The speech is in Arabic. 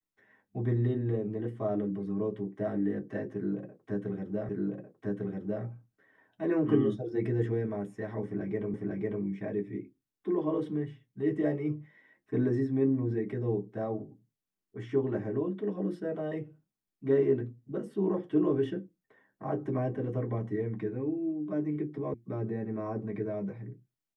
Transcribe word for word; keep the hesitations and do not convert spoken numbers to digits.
وبالليل نلف على البازارات وبتاع اللي هي بتاعت ال... بتاعت الغردقة ال- بتاعت الغردقة. يعني ممكن امم. نسهر زي كده شوية مع السياحة وفي الأجانب وفي الأجانب ومش عارف إيه. قلت له خلاص ماشي، لقيت يعني إيه في اللذيذ منه زي كده وبتاع، والشغل حلو. قلت له خلاص أنا إيه جاي لك بس. ورحت له يا باشا، قعدت معاه تلات أربع أيام كده، وبعدين جبت بعض بعد يعني ما قعدنا كده قعدة حلوة.